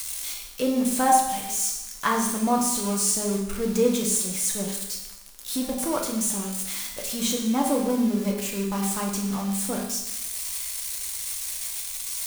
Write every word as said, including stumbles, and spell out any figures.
In the first place, as the monster was so prodigiously swift, he bethought himself that he should never win the victory by fighting on foot.